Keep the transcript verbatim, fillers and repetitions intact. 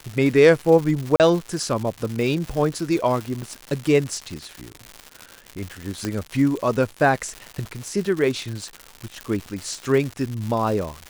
It may therefore be well to sum up the main points of the arguments against his view, introducing a few other facts and considerations which greatly strengthen my argument.